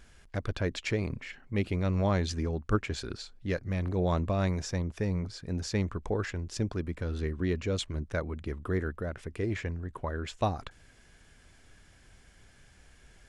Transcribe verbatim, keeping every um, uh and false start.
Appetites change, making unwise the old purchases, yet men go on buying the same things in the same proportion simply because a readjustment that would give greater gratification requires thought.